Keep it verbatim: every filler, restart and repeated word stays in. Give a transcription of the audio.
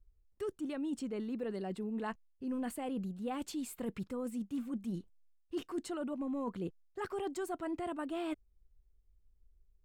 Tutti gli amici del Libro della Giungla in una serie di dieci strepitosi D V D. Il cucciolo d'uomo Mowgli, la coraggiosa pantera Bagheera.